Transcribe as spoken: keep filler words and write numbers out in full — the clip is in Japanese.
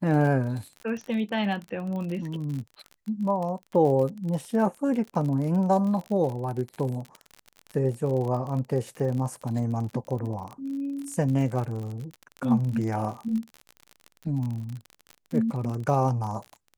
ええ、そうしてみたいなって思うんですけど。うん。まあ、あと、西アフリカの沿岸の方は割と政情が安定してますかね、今のところは。うん、セネガル、ガンうん、ビア、うん、うん、それうん、からガーナ、